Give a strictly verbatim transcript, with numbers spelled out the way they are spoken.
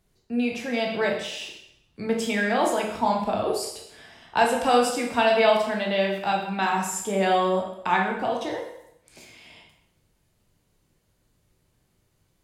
nutrient-rich materials like compost, as opposed to kind of the alternative of mass-scale agriculture.